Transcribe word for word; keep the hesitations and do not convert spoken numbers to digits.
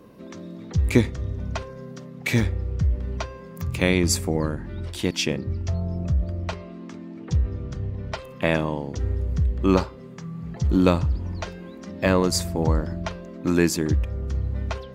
K. K. K is for kitchen. L. L. L. L is for lizard.